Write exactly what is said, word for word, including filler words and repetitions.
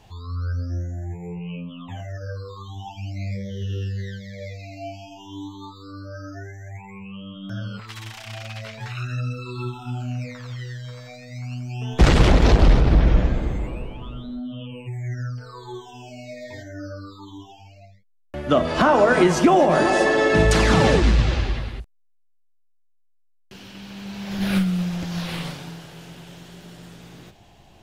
The power is yours!